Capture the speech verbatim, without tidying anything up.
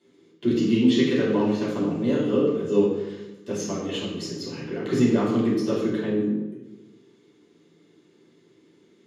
durch die Gegend schicke, dann brauche ich davon auch mehrere. Also, das war mir schon 'n bisschen zu heikel. Abgesehen davon gibt's dafür kein